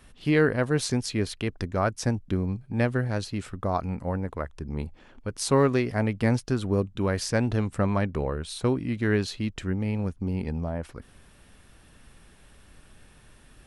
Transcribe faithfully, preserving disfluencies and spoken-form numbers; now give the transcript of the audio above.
Here, ever since he escaped the God-sent doom, never has he forgotten or neglected me. But sorely and against his will do I send him from my doors, so eager is he to remain with me in my affliction.